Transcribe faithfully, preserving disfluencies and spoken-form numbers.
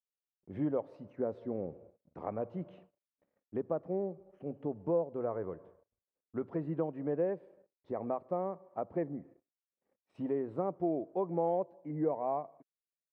Vu leur situation dramatique, les patrons sont au bord de la révolte. Le président du MEDEF, Pierre Martin, a prévenu. Si les impôts augmentent, il y aura